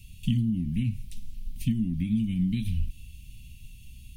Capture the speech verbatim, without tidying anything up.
fjerde november.